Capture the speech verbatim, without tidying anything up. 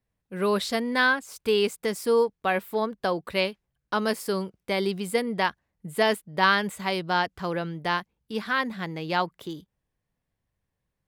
ꯔꯣꯁꯟꯅ ꯁ꯭ꯇꯦꯖꯇꯁꯨ perform ꯇꯧꯈ꯭ꯔꯦ ꯑꯃꯁꯨꯡ ꯇꯦꯂꯤꯚꯤꯖꯟꯗ just dance ꯍꯥꯢꯕ ꯊꯧꯔꯝꯗ ꯏꯍꯥꯟ ꯍꯥꯟꯅ ꯌꯥꯎꯈꯤ꯫